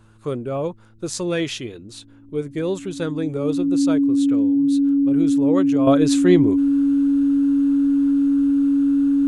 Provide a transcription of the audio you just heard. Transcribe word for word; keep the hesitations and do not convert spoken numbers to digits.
Fundo, the Selacians, with gills resembling those of the cyclostomes, but whose lower jaw is free-moving.